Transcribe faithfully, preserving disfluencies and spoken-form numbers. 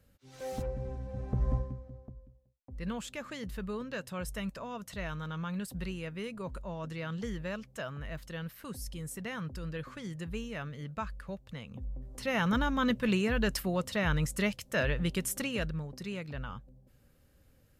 Det norska skidförbundet har stängt av tränarna Magnus Brevig och Adrian Livelten efter en fuskincident under skid-V M i backhoppning. Tränarna manipulerade två träningsdräkter, vilket stred mot reglerna.